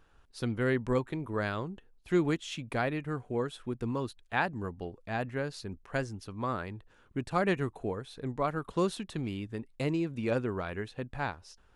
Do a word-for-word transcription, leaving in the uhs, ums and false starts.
some very broken ground, through which she guided her horse with the most admirable address and presence of mind, retarded her course, and brought her closer to me than any of the other riders had passed.